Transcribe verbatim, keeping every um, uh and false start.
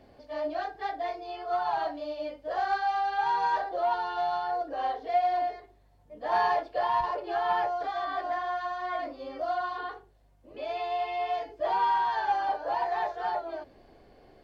Жнется до него мица долго же, дочка гнется до него мица хорошо.